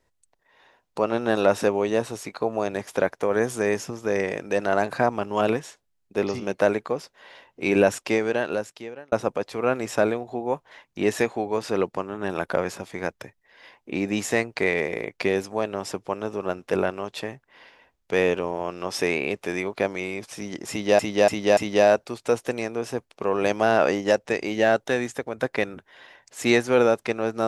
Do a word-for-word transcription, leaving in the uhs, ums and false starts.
Ponen en las cebollas así como en extractores de esos de, de naranja manuales, de los Sí. metálicos, y las quiebran, las quiebran, las apachurran y sale un jugo, y ese jugo se lo ponen en la cabeza, fíjate. Y dicen que, que es bueno, se pone durante la noche, pero no sé, te digo que a mí, si, si ya, si ya, si ya, si ya tú estás teniendo ese problema y ya te, y ya te diste cuenta que n- sí es verdad que no es nada